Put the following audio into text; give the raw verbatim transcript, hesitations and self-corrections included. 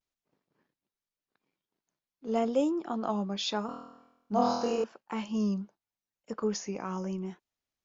Le linn an ábhar seo nach raibh a shuím i gcúrsaí ealaíne.